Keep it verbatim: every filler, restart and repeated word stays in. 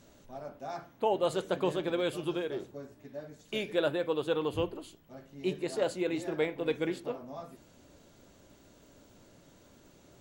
todas estas cosas que deben suceder y que las dé a conocer a los otros y que sea así el instrumento de Cristo.